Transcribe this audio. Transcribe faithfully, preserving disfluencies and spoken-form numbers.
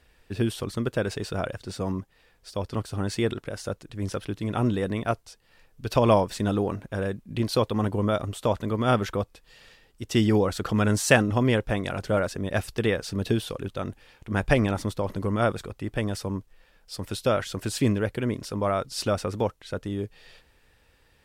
ett hushåll som betedde sig så här, eftersom staten också har en sedelpress, att det finns absolut ingen anledning att betala av sina lån. Det är inte så att om, man går med, om staten går med överskott i tio år så kommer den sen ha mer pengar att röra sig med efter det som ett hushåll, utan de här pengarna som staten går med överskott, det är pengar som, som förstörs, som försvinner i ekonomin, som bara slösas bort. Så att det är ju